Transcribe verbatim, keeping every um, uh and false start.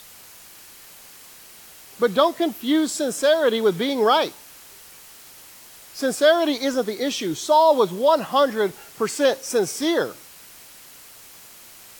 But don't confuse sincerity with being right. Sincerity isn't the issue. Saul was one hundred percent sincere.